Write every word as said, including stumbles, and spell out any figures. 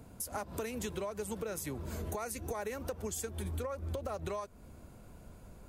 Apreende drogas no Brasil. Quase quarenta por cento de toda a droga